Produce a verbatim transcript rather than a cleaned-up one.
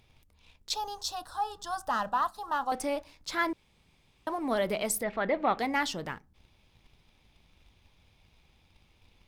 چنین چک‌هایی جز در برخی مقاطع چند مورد استفاده واقع نشدند.